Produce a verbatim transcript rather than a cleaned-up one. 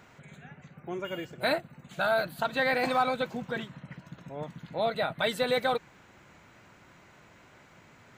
कौन सा करी है? सब जगह रेंज वालों से खूब करी और, और क्या पैसे लेके और